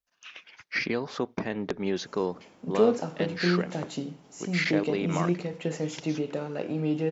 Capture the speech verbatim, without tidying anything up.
She also penned the musical "Love Drones are and particularly Shrimp" touchy, with since they can Shelley easily Martin. capture sensitive data like images